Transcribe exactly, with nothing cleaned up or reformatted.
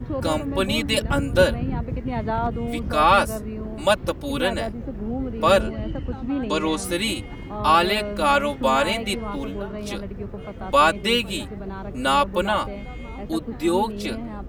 company दे अंदर विकास महत्वपूर्ण है, पर बरोसरी आले कारोबारें दी तुलना च बाद्धे गी नापना उद्योग च